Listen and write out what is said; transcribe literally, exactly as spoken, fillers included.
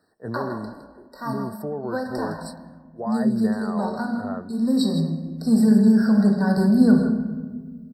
and really move forward towards why now. Um, illusion thì dường như không được nói đến nhiều.